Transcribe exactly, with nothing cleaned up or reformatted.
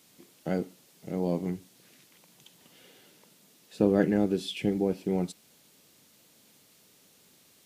I I love him. So right now this Train Boy three one